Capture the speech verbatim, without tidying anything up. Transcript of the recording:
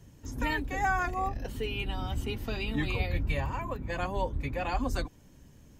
¿Qué hago? Sí, no, sí, fue bien weird. ¿Qué, ¿Qué hago? ¿Qué carajo? ¿Qué carajo? O sea,